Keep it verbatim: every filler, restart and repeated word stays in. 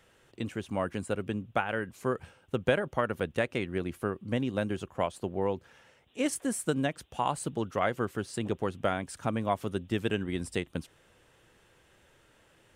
interest margins that have been battered for the better part of a decade, really, for many lenders across the world. Is this the next possible driver for Singapore's banks coming off of the dividend reinstatements?